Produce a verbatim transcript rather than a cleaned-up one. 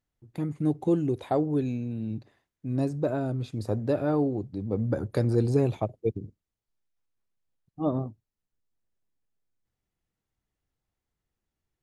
الكامب نو كله اتحول. الناس بقى مش مصدقة، وكان زلزال حرفيا. اه اه.